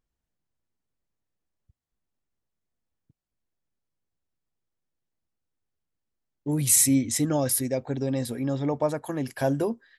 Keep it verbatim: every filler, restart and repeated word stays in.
Uy, sí, sí, no, estoy de acuerdo en eso. Y no solo pasa con el caldo,